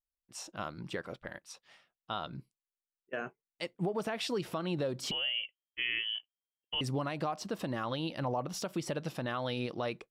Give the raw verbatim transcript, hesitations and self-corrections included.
um, Jericho's parents. Um, yeah. It, what was actually funny though, too, is when I got to the finale and a lot of the stuff we said at the finale, like